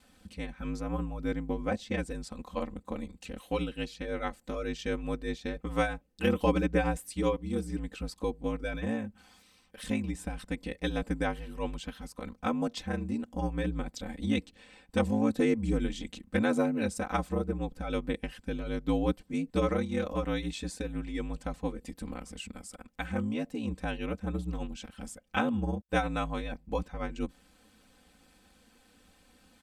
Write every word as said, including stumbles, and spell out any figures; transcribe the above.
که همزمان ما داریم با وجهی از انسان کار میکنیم که خلقشه، رفتارشه، مدشه و غیر قابل دستیابی و زیر میکروسکوپ بردنه، خیلی سخته که علت دقیق رو مشخص کنیم. اما چندین عامل مطرحه. یک، تفاوت‌های بیولوژیکی. به نظر میرسه افراد مبتلا به اختلال دو قطبی دارای آرایش سلولی متفاوتی تو مغزشون هستن. اهمیت این تغییرات هنوز نامشخصه، اما در نهایت با توجه